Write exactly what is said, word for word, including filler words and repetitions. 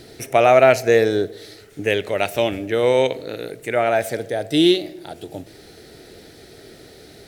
Palabras del, del corazón. Yo eh, quiero agradecerte a ti, a tu compañero.